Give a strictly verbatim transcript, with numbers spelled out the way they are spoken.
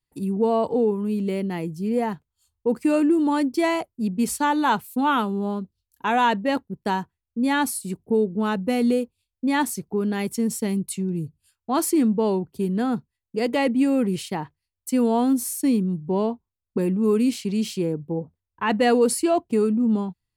ìwọ̀-oòrùn ilẹ̀ Nàìjíríà. Òkè Olúmọ jẹ́ ìbísálà fún àwọn ará Abẹ́òkúta ní àsìkò ogun abẹ́lé ní àsìkò nineteenth century. Wọ́n sì ń bọ òkè náà gẹ́gẹ́ bí òrìṣà tí wọ́n sì ń bọ pẹ̀lú oríṣiríṣi ẹbọ. Àbẹ̀wò sí Òkè Olúmọ